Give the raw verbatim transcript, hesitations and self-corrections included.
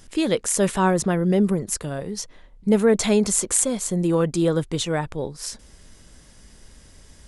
Felix, so far as my remembrance goes, never attained to success in the ordeal of bitter apples.